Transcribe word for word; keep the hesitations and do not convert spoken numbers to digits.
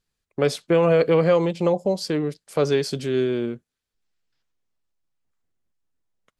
Mas tipo, eu, eu realmente não consigo fazer isso de